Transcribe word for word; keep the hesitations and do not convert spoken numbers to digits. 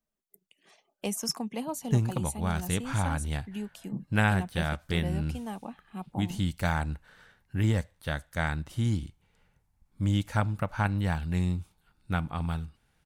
Estos complejos se ซึ่งก็บอก localizan ว่า en เซ las พา islas เนี่ย Ryukyu น่า en la จะเป็ prefectura น de Okinawa, วิ Japón. ธีการเรียกจากการที่มีคำประพันธ์อย่างหนึ่งนำเอามา